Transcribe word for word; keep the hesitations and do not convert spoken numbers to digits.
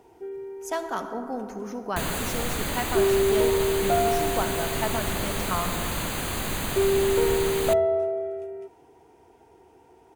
香港公共图书馆自修室开放时间比图书馆的开放时间长。